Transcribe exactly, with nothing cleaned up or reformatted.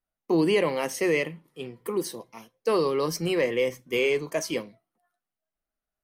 Pudieron acceder incluso a todos los niveles de educación.